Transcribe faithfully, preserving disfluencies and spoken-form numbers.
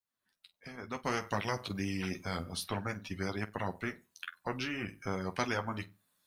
Eh, dopo aver parlato di eh, strumenti veri e propri, oggi eh, parliamo di